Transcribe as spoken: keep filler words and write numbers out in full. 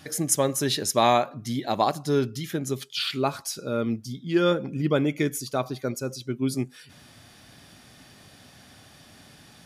sechsundzwanzig. Es war die erwartete Defensive-Schlacht, ähm, die ihr, lieber Nickels, ich darf dich ganz herzlich begrüßen,